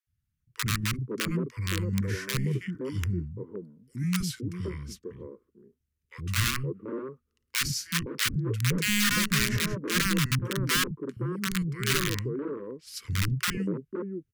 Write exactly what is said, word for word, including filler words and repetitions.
प्राणपरामर्शैः अहम् उल्लसितः अधुना अस्य अद्वितीयमहिमां पूर्णतया समुपयुक्तः